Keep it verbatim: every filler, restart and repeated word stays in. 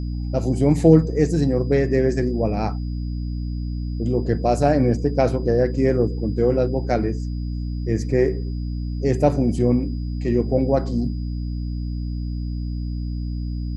la función fold, este señor B debe ser igual a A. Pues lo que pasa en este caso que hay aquí de los conteos de las vocales es que esta función que yo pongo aquí